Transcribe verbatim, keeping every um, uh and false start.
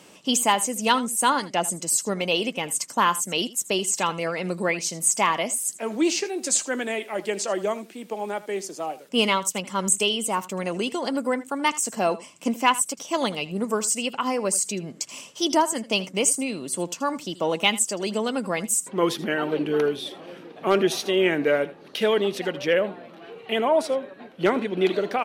He says his young son doesn't discriminate against classmates based on their immigration status. And we shouldn't discriminate against our young people on that basis either. The announcement comes days after an illegal immigrant from Mexico confessed to killing a University of Iowa student. He doesn't think this news will turn people against illegal immigrants. Most Marylanders understand that killer needs to go to jail, and also young people need to go to college.